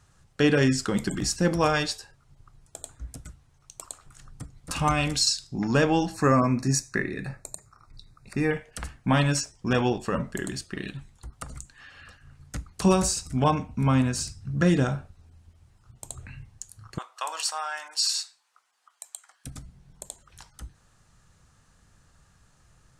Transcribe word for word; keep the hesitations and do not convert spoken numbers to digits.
beta is going to be stabilized times level from this period here minus level from previous period plus one minus beta, put dollar signs,